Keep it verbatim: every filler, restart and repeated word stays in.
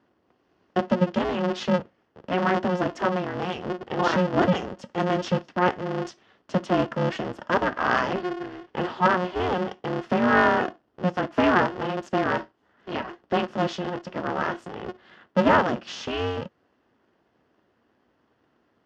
at the beginning, she Aunt Martha was like, tell me your name, and wow. she wouldn't. And then she threatened to take Lucian's other eye mm-hmm. and harm him, and Farah was like, Farah, my name's Farah. Yeah, thankfully she didn't have to give her last name. But yeah, like, she